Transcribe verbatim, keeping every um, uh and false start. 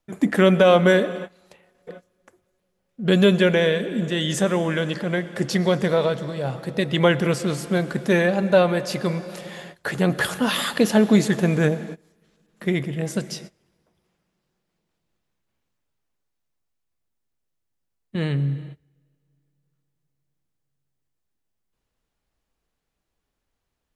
그런 다음에 몇 년 전에 이제 이사를 오려니까는 그 친구한테 가가지고 야, 그때 네 말 들었었으면 그때 한 다음에 지금 그냥 편하게 살고 있을 텐데 그 얘기를 했었지. 음,